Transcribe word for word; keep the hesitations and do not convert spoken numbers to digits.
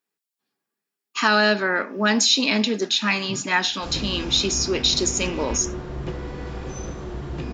However, once she entered the Chinese national team, she switched to singles.